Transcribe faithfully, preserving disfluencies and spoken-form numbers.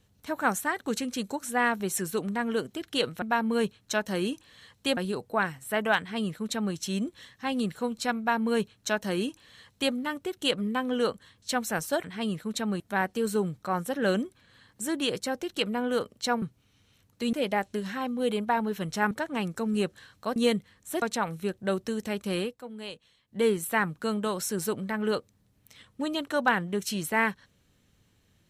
Theo khảo sát của Chương trình Quốc gia về sử dụng năng lượng tiết kiệm và ba mươi cho thấy, tiêm hiệu quả giai đoạn hai nghìn không trăm mười chín đến hai nghìn không trăm ba mươi cho thấy tiềm năng tiết kiệm năng lượng trong sản xuất hai nghìn không trăm mười và tiêu dùng còn rất lớn, dư địa cho tiết kiệm năng lượng trong tuy thể đạt từ hai mươi đến ba mươi phần trăm các ngành công nghiệp có nhiên rất coi trọng việc đầu tư thay thế công nghệ để giảm cường độ sử dụng năng lượng. Nguyên nhân cơ bản được chỉ ra